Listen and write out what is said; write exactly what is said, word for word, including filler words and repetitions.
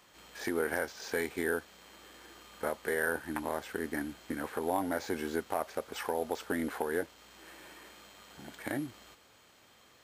see what it has to say here about bear and glossary. Again, you know, for long messages it pops up a scrollable screen for you. Okay.